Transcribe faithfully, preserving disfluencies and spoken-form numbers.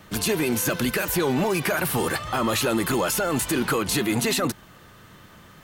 dziewięć z aplikacją Mój Carrefour, a maślany croissant tylko dziewięćdziesiąt